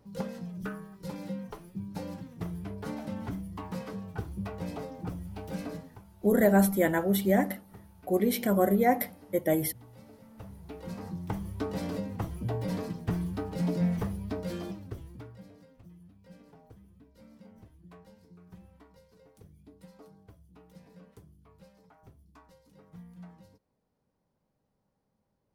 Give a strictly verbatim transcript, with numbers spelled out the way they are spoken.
Ur-hegaztia nagusiak, kulixka gorriak eta izarrak.